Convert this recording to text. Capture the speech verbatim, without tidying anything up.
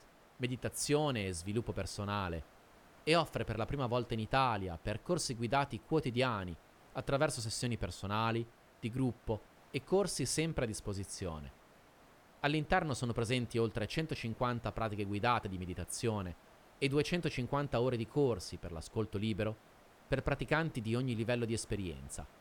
meditazione e sviluppo personale e offre per la prima volta in Italia percorsi guidati quotidiani attraverso sessioni personali, di gruppo e corsi sempre a disposizione. All'interno sono presenti oltre centocinquanta pratiche guidate di meditazione e duecentocinquanta ore di corsi per l'ascolto libero per praticanti di ogni livello di esperienza,